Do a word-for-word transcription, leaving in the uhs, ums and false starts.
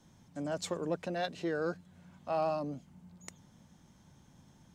and that's what we're looking at here. Um,